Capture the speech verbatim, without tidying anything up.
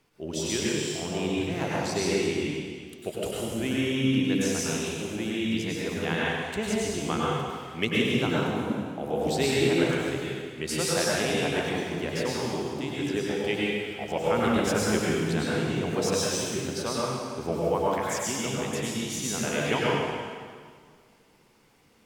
Aux cieux, on est prêt à vous aider pour trouver des médecins, trouver des infirmières. Qu'est-ce qui vous manque? Mettez-les dans le coup. On va vous aider à recruter. Mais ça, ça vient avec l'obligation de l'autorité de dire, OK, on va prendre les personnes que vous nous amenez, on va s'assurer que les personnes vont pouvoir pratiquer leur métier ici dans la région.